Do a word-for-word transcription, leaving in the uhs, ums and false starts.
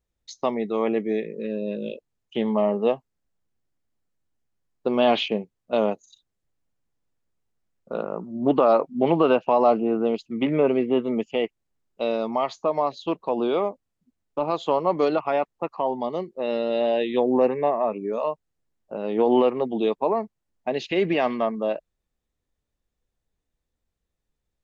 Usta mıydı? Öyle bir e, film vardı. The Martian. Evet. E, bu da bunu da defalarca izlemiştim. Bilmiyorum izledim mi şey. e, Mars'ta mahsur kalıyor. Daha sonra böyle hayatta kalmanın e, yollarını arıyor. E, yollarını buluyor falan. Hani şey bir yandan da